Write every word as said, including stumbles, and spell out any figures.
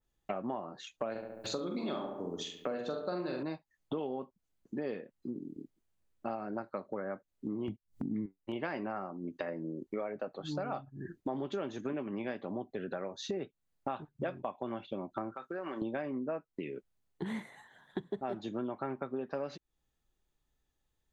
まあ失敗した時にはこう失敗しちゃったんだよね、どうで、あなんかこれに苦いなみたいに言われたとしたら、うんまあ、もちろん自分でも苦いと思ってるだろうし、あやっぱこの人の感覚でも苦いんだっていうあ自分の感覚で正しい